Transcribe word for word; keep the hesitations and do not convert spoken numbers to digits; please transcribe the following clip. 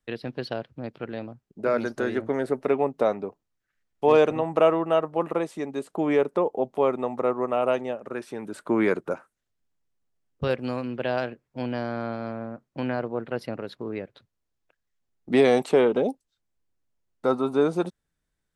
¿Quieres empezar? No hay problema. Por mí Dale, está entonces yo bien. comienzo preguntando. ¿Poder Listo. nombrar un árbol recién descubierto o poder nombrar una araña recién descubierta? Poder nombrar una, un árbol recién descubierto. Bien, chévere. Las dos deben ser.